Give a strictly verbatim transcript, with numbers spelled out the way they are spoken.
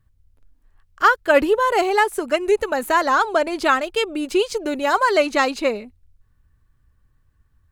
આ કઢીમાં રહેલા સુગંધિત મસાલા મને જાણે કે બીજી જ દુનિયામાં લઈ જાય છે.